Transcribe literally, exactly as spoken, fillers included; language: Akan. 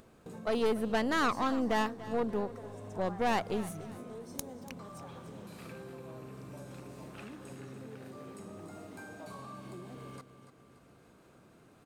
Oye zibana onda wodo wobra ezi.